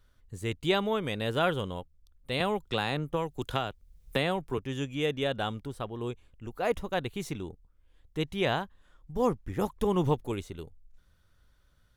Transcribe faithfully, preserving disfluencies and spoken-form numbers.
যেতিয়া মই মেনেজাৰজনক তেওঁৰ ক্লায়েণ্টৰ কোঠাত তেওঁৰ প্ৰতিযোগীয়ে দিয়া দামটো চাবলৈ লুকাই থকা দেখিছিলোঁ তেতিয়া বৰ বিৰক্ত অনুভৱ কৰিছিলোঁ।